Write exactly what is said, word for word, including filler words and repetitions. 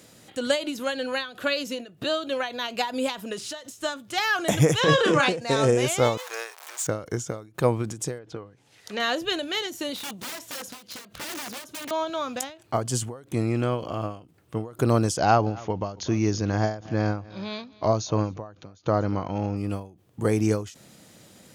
The ladies running around crazy in the building right now got me having to shut stuff down in the building right now, man. It's all good. It's all, it's all comes with the territory. Now, it's been a minute since you blessed us with your presence. What's been going on, babe? Uh, just working, you know. Uh, been working on this album for about two years and a half now. Mm-hmm. Also embarked on starting my own, you know, radio show.